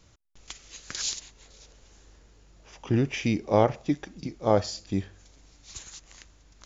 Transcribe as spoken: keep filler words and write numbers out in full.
включи артик и асти